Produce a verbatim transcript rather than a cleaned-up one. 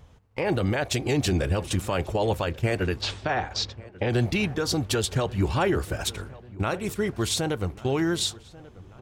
and a matching engine that helps you find qualified candidates fast. And Indeed doesn't just help you hire faster. ninety-three percent of employers